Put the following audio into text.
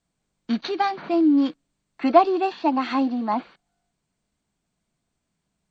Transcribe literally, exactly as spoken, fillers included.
いちばん線に下り列車が入ります。